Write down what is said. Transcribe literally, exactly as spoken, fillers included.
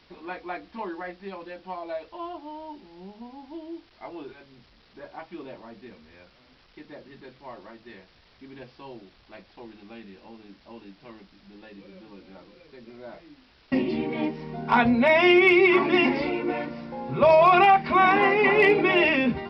like like Tori right there on that part, like oh, oh, oh, oh. I was that, I feel that right there, man. Hit that hit that part right there. Give me that soul like Tori the lady, only only Tori the lady can do it. Check this out. I name it, Lord, I claim it.